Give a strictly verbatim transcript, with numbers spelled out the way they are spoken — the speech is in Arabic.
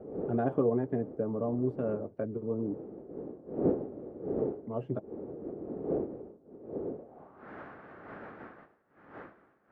انا اخر اغنيه كانت مروان موسى بتاعت دوبامين. ما اعرفش انت